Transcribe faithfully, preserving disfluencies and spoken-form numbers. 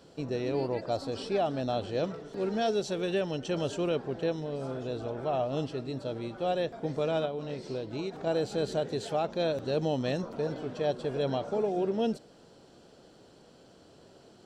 mii de euro ca să și amenajăm. Urmează să vedem în ce măsură putem rezolva în ședința viitoare cumpărarea unei clădiri care să satisfacă de moment pentru ceea ce vrem acolo, urmând